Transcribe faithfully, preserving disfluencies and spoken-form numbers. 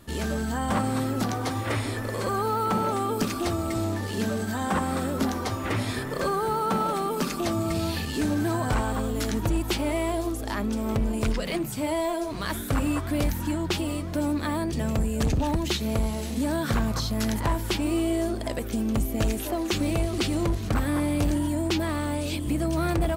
Wouldn't tell my secrets, you keep them, I know you won't share. Your heart shines, I feel everything you say is so real. You might, you might be the one that I